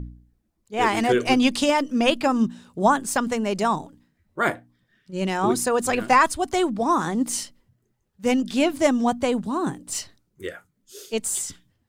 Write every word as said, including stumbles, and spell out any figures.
Yeah, and it, and you can't make them want something they don't. Right. You know, we, so it's like yeah. if that's what they want, then give them what they want. Yeah. It's